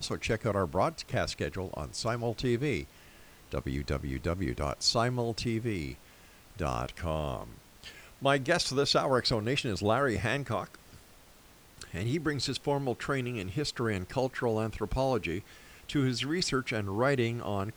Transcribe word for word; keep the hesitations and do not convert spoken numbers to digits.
Also check out our broadcast schedule on SimulTV, w w w dot simul t v dot com. My guest this hour, X Zone Nation, is Larry Hancock, and he brings his formal training in history and cultural anthropology to his research and writing on